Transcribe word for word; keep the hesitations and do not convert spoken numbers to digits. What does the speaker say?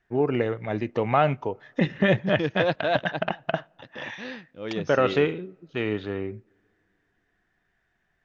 Burle, maldito manco. Oye, Pero sí. sí, sí, sí.